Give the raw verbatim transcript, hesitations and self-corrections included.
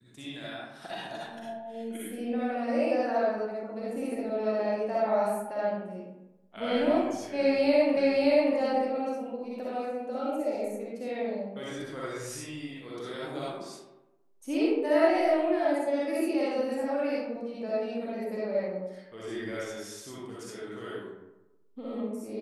Sí, nada. Ay, sí, no, no me digas, la verdad me convenciste con lo de la guitarra bastante. A ver, Bueno, qué chévere. bien, qué bien, ya te conozco un poquito más entonces, qué chévere. Oye, ¿te parece si otro día jugamos? Sí, dale de una, espero que sí, ya te desarrollé un poquito ahí con este juego. Oye, gracias, súper chévere el juego. Sí.